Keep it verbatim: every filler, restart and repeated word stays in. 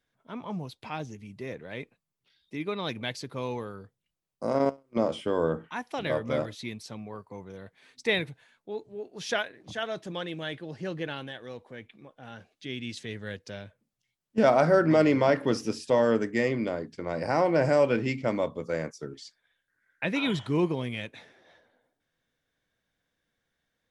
I'm almost positive he did, right? Did he go to like Mexico or? Uh, not sure. I thought I remember that. Seeing some work over there. Stan, we'll, we'll, we'll shout shout out to Money Mike. Well, he'll get on that real quick. Uh, J D's favorite. Uh, yeah, I heard Money Mike was the star of the game night tonight. How in the hell did he come up with answers? I think he was Googling it.